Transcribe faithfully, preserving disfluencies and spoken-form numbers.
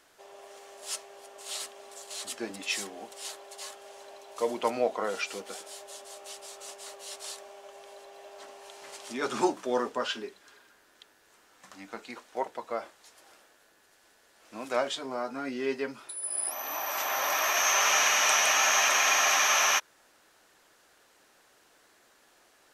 Да ничего. Как будто мокрое что-то. Я думал, поры пошли. Никаких пор пока. Ну дальше, ладно, едем.